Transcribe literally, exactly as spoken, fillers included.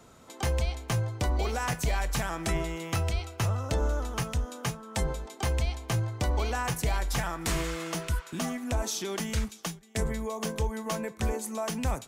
Ola tia chame. Ola tia chame. Leave la shorty. Everywhere we go, we run the place like nut.